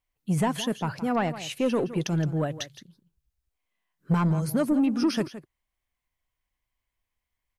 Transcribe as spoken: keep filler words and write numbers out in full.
i zawsze pachniała jak świeżo upieczone bułeczki. Mamo, znowu mi brzuszek